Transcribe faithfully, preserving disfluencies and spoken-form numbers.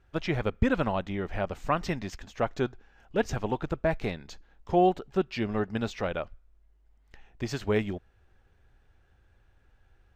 Now that you have a bit of an idea of how the front end is constructed, let's have a look at the back end, called the Joomla Administrator. This is where you'll